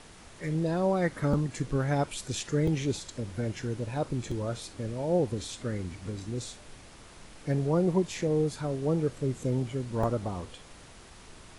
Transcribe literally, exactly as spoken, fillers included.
And now I come to perhaps the strangest adventure that happened to us in all this strange business, and one which shows how wonderfully things are brought about.